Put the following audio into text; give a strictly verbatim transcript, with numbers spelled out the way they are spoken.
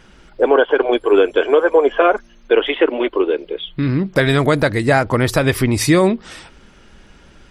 hemos de ser muy prudentes. No demonizar, pero sí ser muy prudentes. Uh-huh. Teniendo en cuenta que ya con esta definición